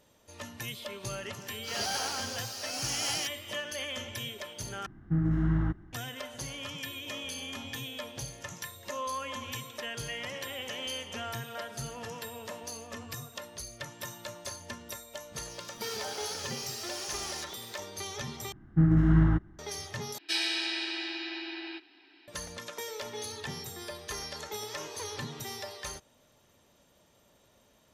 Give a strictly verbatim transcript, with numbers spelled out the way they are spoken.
ईश्वर की अदालत में चलेगी ना मर्जी, कोई चलेगा न जोर।